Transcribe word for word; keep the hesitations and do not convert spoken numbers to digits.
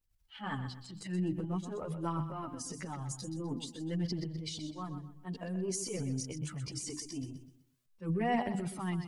Hand to Tony Bonotto of La Barba Cigars to launch the limited edition one and only series in twenty sixteen. The rare and refined